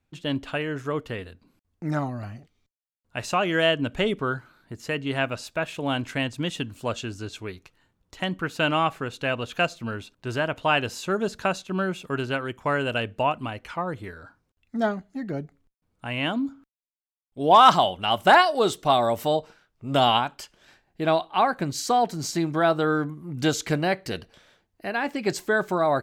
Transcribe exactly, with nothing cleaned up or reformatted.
and tires rotated. All right. I saw your ad in the paper. It said you have a special on transmission flushes this week. ten percent off for established customers. Does that apply to service customers, or does that require that I bought my car here? No, you're good. I am? Wow, now that was powerful. Not. You know, our consultants seemed rather disconnected. And I think it's fair for our